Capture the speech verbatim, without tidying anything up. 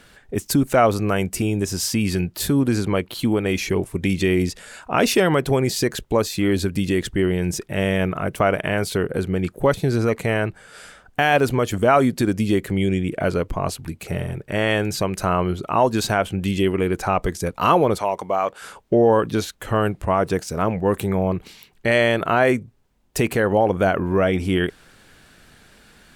It's two thousand nineteen. This is season two. This is my Q and A show for D Js. I share my twenty-six plus years of D J experience, and I try to answer as many questions as I can, add as much value to the D J community as I possibly can. And sometimes I'll just have some D J related topics that I want to talk about, or just current projects that I'm working on. And I take care of all of that right here.